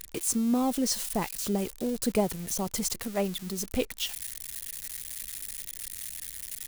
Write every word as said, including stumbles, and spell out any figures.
Its marvellous effects lay altogether in its artistic arrangement as a picture.